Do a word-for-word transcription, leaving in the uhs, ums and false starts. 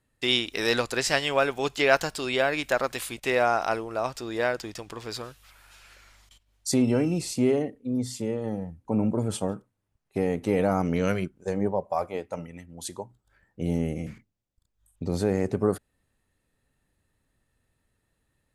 Sí, de los trece años igual vos llegaste a estudiar guitarra, te fuiste a algún lado a estudiar, tuviste un profesor. Sí, yo inicié, inicié con un profesor que, que era amigo de mi, de mi papá, que también es músico. Y entonces este profesor